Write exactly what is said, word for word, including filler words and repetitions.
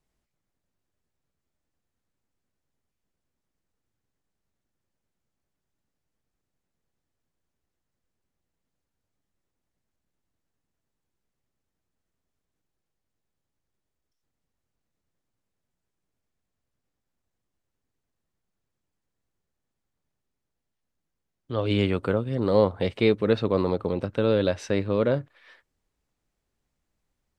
Oye, yo creo que no. Es que por eso cuando me comentaste lo de las seis horas,